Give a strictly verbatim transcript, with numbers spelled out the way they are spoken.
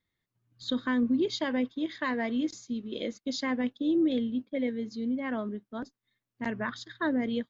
سخنگوی شبکه خبری سی بی اس که شبکه‌ای ملی تلویزیونی در آمریکاست، در بخش خبری